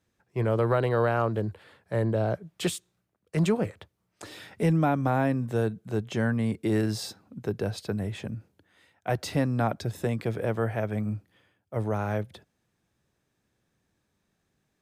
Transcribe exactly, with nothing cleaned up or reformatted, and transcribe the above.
you know, the running around and, and uh, just enjoy it. In my mind, the, the journey is the destination. I tend not to think of ever having arrived.